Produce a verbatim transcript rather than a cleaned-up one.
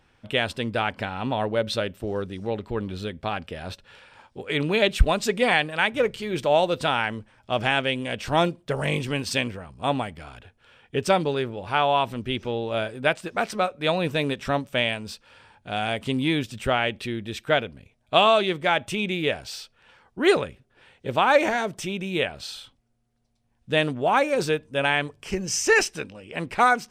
Podcasting dot com, our website for the World According to Zig podcast, in which, once again, and I get accused all the time of having a Trump derangement syndrome. Oh, my God. It's unbelievable how often people, uh, that's that's about the only thing that Trump fans uh, can use to try to discredit me. Oh, you've got T D S. Really? If I have T D S, then why is it that I'm consistently and constantly